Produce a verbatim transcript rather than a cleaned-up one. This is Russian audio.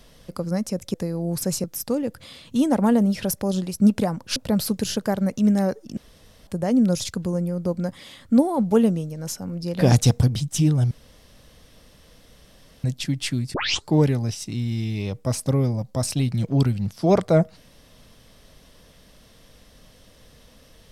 знаете, откидывая у соседа столик, и нормально на них расположились. Не прям, прям супер шикарно, именно да, немножечко было неудобно, но более-менее на самом деле. Катя победила. Чуть-чуть ускорилась и построила последний уровень форта.